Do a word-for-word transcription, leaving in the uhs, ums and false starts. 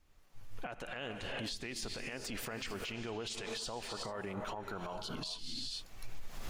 At the end, he states that the anti-French were jingoistic, self-regarding conquer monkeys.